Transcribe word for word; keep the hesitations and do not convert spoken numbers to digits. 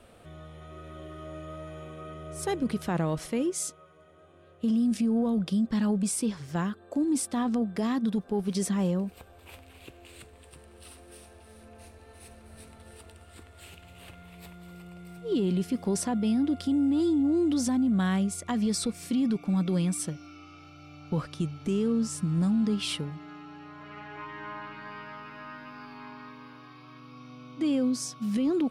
Sabe o que Faraó fez? Ele enviou alguém para observar como estava o gado do povo de Israel. E ele ficou sabendo que nenhum dos animais havia sofrido com a doença, porque Deus não deixou. Deus, vendo